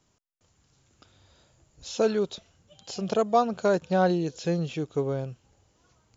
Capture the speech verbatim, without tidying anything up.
салют центробанка отняли лицензию квн